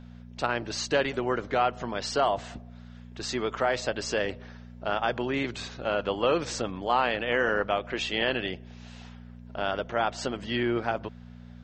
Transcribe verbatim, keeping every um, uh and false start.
time to study the Word of God for myself, to see what Christ had to say. Uh, I believed uh, the loathsome lie and error about Christianity uh, that perhaps some of you have